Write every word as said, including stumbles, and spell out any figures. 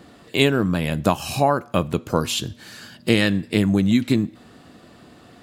inner man, the heart of the person. And and when you can